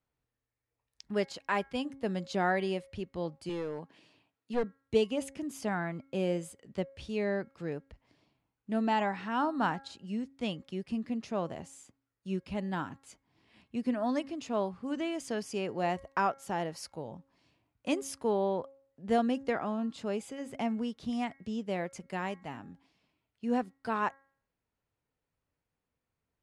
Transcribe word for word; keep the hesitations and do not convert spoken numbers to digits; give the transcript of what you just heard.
which I think the majority of people do, your biggest concern is the peer group. No matter how much you think you can control this, you cannot. You can only control who they associate with outside of school. In school, they'll make their own choices, and we can't be there to guide them. You have got